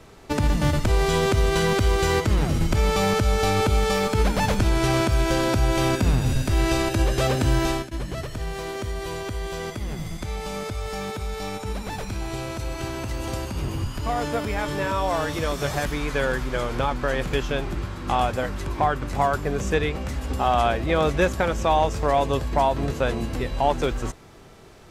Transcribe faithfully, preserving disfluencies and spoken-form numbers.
Cars that we have now are, you know, they're heavy, they're, you know, not very efficient, uh, they're hard to park in the city. Uh, you know, this kind of solves for all those problems, and also it's a